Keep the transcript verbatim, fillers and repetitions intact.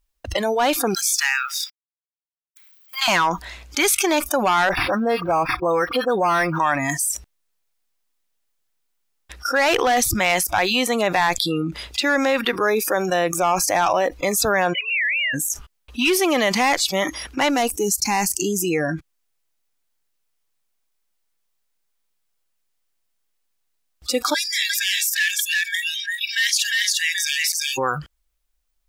and away from the stove. Now, disconnect the wire from the exhaust blower to the wiring harness. Create less mess by using a vacuum to remove debris from the exhaust outlet and surrounding areas. Using an attachment may make this task easier. To clean the exhaust blower, you must remove the exhaust blower.